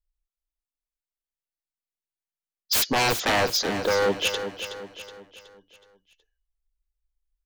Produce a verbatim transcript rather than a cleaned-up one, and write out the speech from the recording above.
Small thoughts indulged.